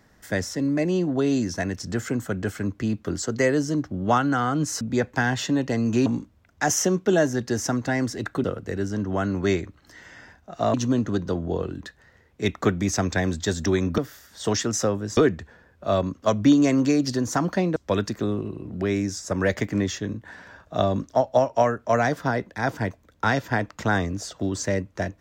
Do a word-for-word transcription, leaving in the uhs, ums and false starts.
in many ways, and it's different for different people. So there isn't one answer. Be a passionate, engaged. As simple as it is, sometimes it could. There isn't one way. Uh, engagement with the world. It could be sometimes just doing good, social service, good, um, or being engaged in some kind of political ways, some recognition. Um, or, or, or, or I've had, I've had, I've had clients who said that